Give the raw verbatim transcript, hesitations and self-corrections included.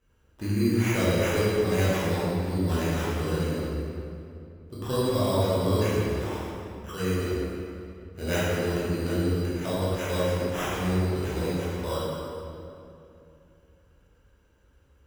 The use of fake plants along moonlighting facilities. The profiles of emotions, craving, and acting to be moved, help obstructions, strings, and flames apart.